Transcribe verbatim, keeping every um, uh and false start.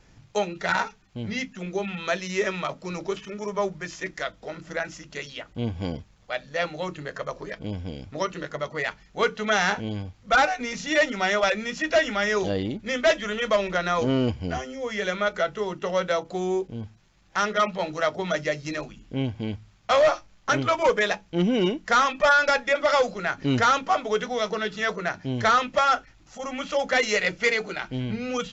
onka ni tungo malien makunu ko sunguru ba ubeseka conference ke ya mhm wallahi mo to me kabako ya mo to me kabako ya wotuma bara ni si enyuma ye wa ni sita nyuma ye o ni be jurumi ba ungana o na nyu yele maka to to da ko anga mpongura ko majajine wi mhm awa antlobo bela mhm kampa anga dempa ka ukuna kampa mbogoti ko kono chinye kuna kampa furumuso ka yere fere kuna